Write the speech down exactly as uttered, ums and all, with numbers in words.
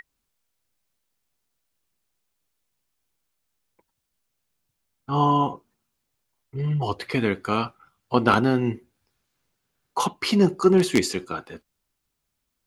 어, 음, 어떻게 될까? 어, 나는 커피는 끊을 수 있을 것 같아.